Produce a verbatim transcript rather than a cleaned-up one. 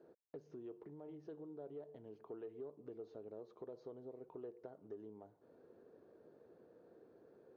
Estudió primaria y secundaria en el Colegio de los Sagrados Corazones Recoleta de Lima.